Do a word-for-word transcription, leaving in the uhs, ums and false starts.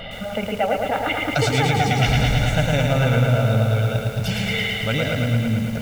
Cerquita vuestra. Así es, no de verdad, no de verdad. María,